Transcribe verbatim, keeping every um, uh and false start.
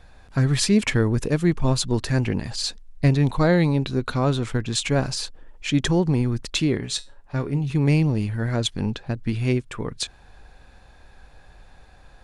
I received her with every possible tenderness, and inquiring into the cause of her distress, she told me with tears how inhumanely her husband had behaved towards her.